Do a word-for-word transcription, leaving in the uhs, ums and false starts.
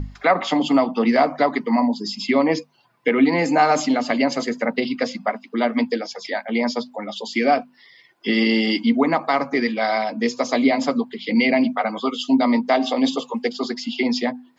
Claro que somos una autoridad, claro que tomamos decisiones, pero el I N E es nada sin las alianzas estratégicas y particularmente las alianzas con la sociedad. Eh, y buena parte de, la, de estas alianzas lo que generan, y para nosotros es fundamental, son estos contextos de exigencia